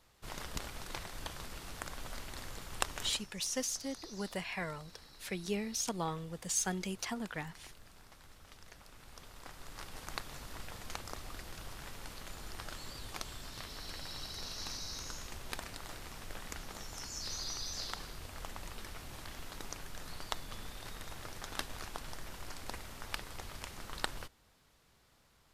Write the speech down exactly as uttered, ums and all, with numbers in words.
She persisted with the Herald for years along with the Sunday Telegraph.